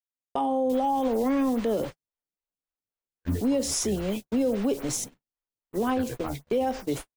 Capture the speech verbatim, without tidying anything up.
fall all around us. We are seeing, we are witnessing. Life and death is